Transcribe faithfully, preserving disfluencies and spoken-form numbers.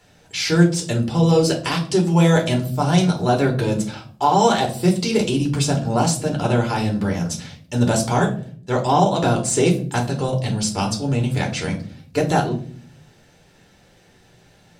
Shirts and polos, activewear, and fine leather goods, all at fifty to eighty percent less than other high-end brands. And the best part? They're all about safe, ethical, and responsible manufacturing. Get that...